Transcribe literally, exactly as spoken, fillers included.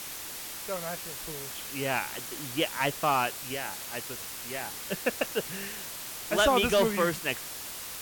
Don't I feel foolish? Yeah, yeah. I thought, yeah. I just, yeah. I Let me go movie. first next.